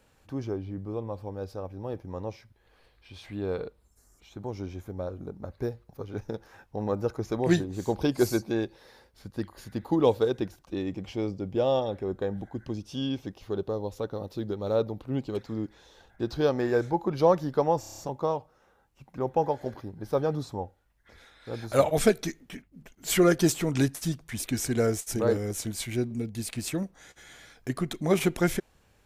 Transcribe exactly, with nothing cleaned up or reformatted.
Tout, j'ai eu besoin de m'informer assez rapidement et puis maintenant je, je suis, euh, c'est bon, j'ai fait ma, ma paix. Enfin, on va dire que c'est bon, oui. j'ai compris que c'était c'était cool en fait et que c'était quelque chose de bien, qu'il y avait quand même beaucoup de positifs et qu'il fallait pas avoir ça comme un truc de malade non plus qui va tout détruire. Mais il y a beaucoup de gens qui commencent encore, qui l'ont pas encore compris. Mais ça vient doucement. Alors en fait, sur la question de l'éthique, puisque c'est ouais. le sujet de notre discussion, écoute, moi je préfère